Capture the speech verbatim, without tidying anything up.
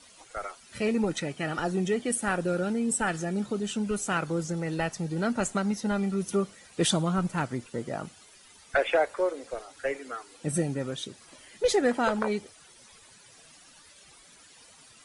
خیلی متشکرم. از اونجایی که سرداران این سرزمین خودشون رو سرباز ملت میدونن، پس من میتونم این روز رو به شما هم تبریک بگم. تشکر میکنم، خیلی ممنون. زنده باشید. میشه بفرمایید